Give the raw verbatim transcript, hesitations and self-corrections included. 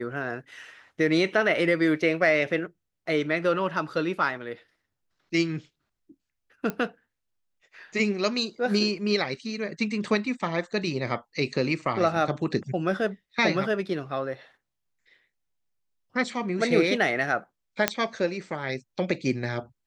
บิวเท่านั้นเดี๋ยวนี้ตั้งแต่ เอ ดับเบิลยู เจ๊งไปเป็นไอ้แมคโดนัลด์ทำเคอรี่ไฟมาเลยจริง จริงแล้วมีมีมีหลายที่ด้วยจริงๆยี่สิบห้าก็ดีนะครับไอ้เคอรี่ไฟถ้าพูดถึงผมไม่เคยผมไม่เคยไปกินของเขาเลยถ้าชอบมิลค์เชคมันอยู่ที่ไหนนะครับถ้าชอบเคอรี่ไฟต้องไปกินนะครับ